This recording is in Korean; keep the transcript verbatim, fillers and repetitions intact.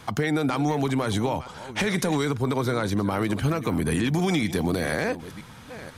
앞에 있는 나무만 보지 마시고 헬기 타고 위에서 본다고 생각하시면 마음이 좀 편할 겁니다. 일부분이기 때문에.